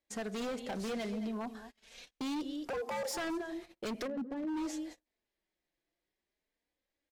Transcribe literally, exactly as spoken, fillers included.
ser diez también el mínimo, y concursan en todo el país